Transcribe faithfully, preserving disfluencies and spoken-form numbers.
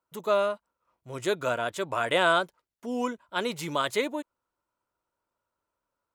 तुका? म्हज्या घराच्या भाड्यांत पूल आनी जिमाचेय पै